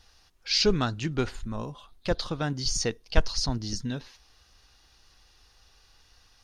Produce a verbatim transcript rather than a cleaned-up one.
Chemin du Boeuf Mort, quatre-vingt-dix-sept, quatre cent dix-neuf